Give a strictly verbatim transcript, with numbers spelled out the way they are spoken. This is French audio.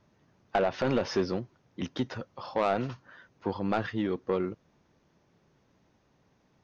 À la fin de la saison, il quitte Roanne pour Mariupol.